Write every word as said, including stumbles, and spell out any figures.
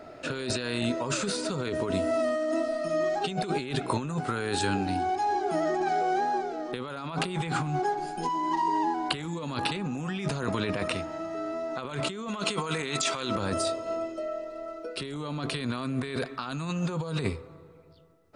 হয়ে যাই, অসুস্থ হয়ে পড়ি, কিন্তু এর কোনো প্রয়োজন নেই। এবার আমাকেই দেখুন, কেউ আমাকে মুরলীধর বলে ডাকে, আবার কেউ আমাকে বলে ছলবাজ, কেউ আমাকে নন্দের আনন্দ বলে,